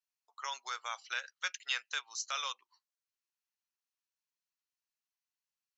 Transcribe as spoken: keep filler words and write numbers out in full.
Okrągłe wafle wetknięte w usta lodów.